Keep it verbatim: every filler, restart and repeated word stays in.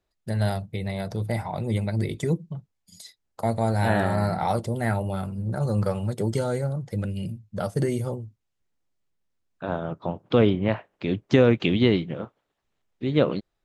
nên là kỳ này là tôi phải hỏi người dân bản địa trước, coi coi là À, ở chỗ nào mà nó gần gần mấy chỗ chơi á, thì mình đỡ phải đi hơn. à còn tùy nha, kiểu chơi kiểu gì nữa. Ví dụ